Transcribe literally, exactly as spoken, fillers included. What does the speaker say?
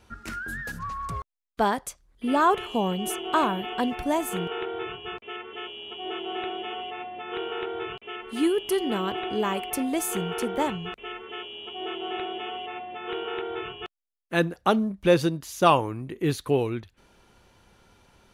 But loud horns are unpleasant. You do not like to listen to them. An unpleasant sound is called